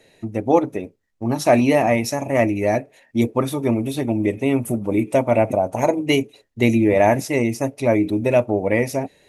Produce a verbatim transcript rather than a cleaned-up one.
deporte, una salida a esa realidad y es por eso que muchos se convierten en futbolistas para tratar de, de liberarse de esa esclavitud de la pobreza